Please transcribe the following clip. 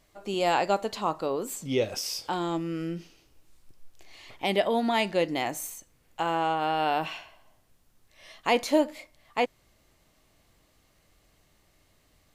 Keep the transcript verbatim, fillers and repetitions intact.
The uh, I got the tacos. Yes. Um. And oh my goodness, uh, I took I.